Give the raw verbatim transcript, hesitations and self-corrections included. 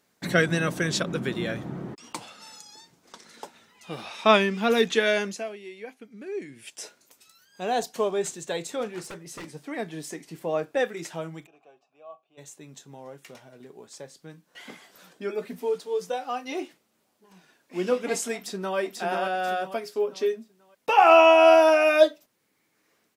Okay, and then I'll finish up the video. Oh, home. Hello, germs. How are you? You haven't moved. And as promised, it's day two hundred seventy-six of three hundred sixty-five. Beverly's home. We're going to go to the R P S thing tomorrow for her little assessment. You're looking forward towards that, aren't you? No. We're not going to sleep tonight. tonight, uh, tonight thanks for watching. Tonight, tonight. Bye!